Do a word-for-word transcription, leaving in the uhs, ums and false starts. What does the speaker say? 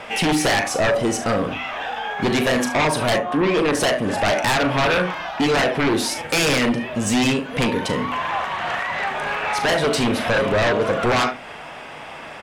two sacks of his own. The defense also had three interceptions by Adam Harder, Eli Bruce, and Z. Pinkerton. Special teams played well with a block